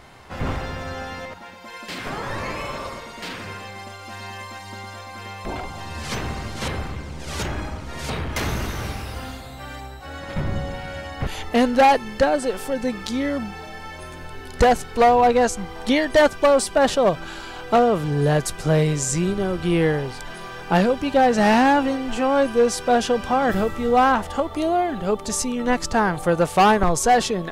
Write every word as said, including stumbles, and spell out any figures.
And that does it for the Gear Death Blow, I guess, Gear Death Blow special of Let's Play Xenogears. I hope you guys have enjoyed this special part. Hope you laughed, hope you learned. Hope to see you next time for the final session